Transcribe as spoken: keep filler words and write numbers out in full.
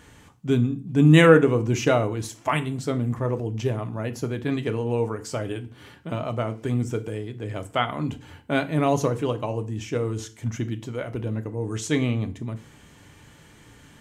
the the narrative of the show is finding some incredible gem, right? So they tend to get a little overexcited uh, about things that they they have found. Uh, and also, I feel like all of these shows contribute to the epidemic of over-singing and too much